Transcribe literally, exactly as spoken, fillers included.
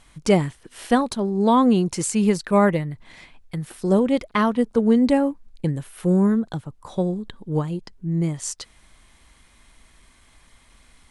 Death felt a longing to see his garden and floated out at the window in the form of a cold white mist.